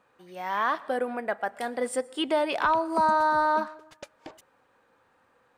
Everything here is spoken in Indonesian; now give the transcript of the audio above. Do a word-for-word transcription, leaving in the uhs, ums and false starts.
Ya, baru mendapatkan rezeki dari Allah.